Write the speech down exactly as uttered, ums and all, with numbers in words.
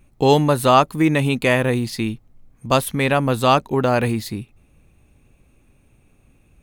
ਉਹ ਮਜ਼ਾਕ ਵੀ ਨਹੀਂ ਕਹਿ ਰਹੀ ਸੀ, ਬੱਸ ਮੇਰਾ ਮਜ਼ਾਕ ਉਡਾ ਰਹੀ ਸੀ।